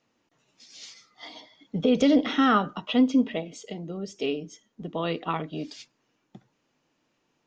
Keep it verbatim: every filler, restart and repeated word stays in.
They didn't have a printing press in those days, the boy argued.